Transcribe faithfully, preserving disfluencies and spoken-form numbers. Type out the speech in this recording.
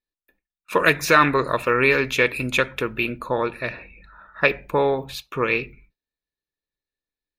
For example of a real jet injector being called a hypospray.